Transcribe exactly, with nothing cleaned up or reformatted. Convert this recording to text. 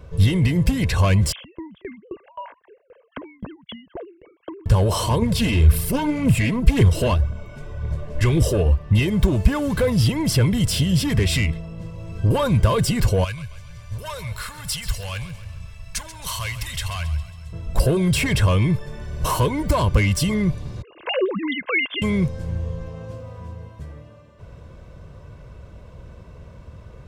引领地产到行业风云变幻，荣获年度标杆影响力企业的是万达集团、万科集团、中海地产、孔雀城、恒大北京。